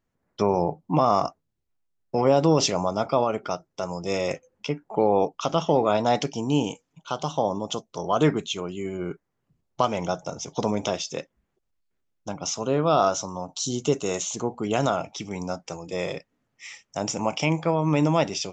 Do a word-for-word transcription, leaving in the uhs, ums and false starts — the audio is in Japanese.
と、まあ、親同士がまあ仲悪かったので、結構片方がいないときに片方のちょっと悪口を言う場面があったんですよ、子供に対して。なんかそれは、その聞いててすごく嫌な気分になったので、なんですね、まあ喧嘩は目の前でして